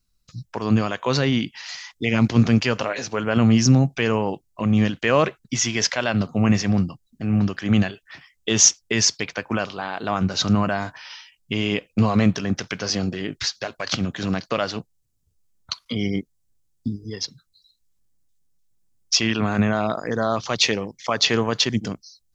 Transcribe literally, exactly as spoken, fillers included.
por dónde va la cosa y llega a un punto en que otra vez vuelve a lo mismo, pero a un nivel peor y sigue escalando como en ese mundo, en el mundo criminal. Es espectacular la, la banda sonora, eh, nuevamente la interpretación de, pues, de Al Pacino, que es un actorazo, eh, y eso. Sí, el man era, era fachero, fachero, facherito.